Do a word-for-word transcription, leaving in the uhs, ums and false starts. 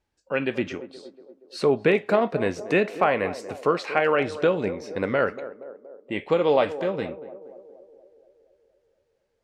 or individuals. So big companies did finance the first high-rise buildings in America, the Equitable Life building.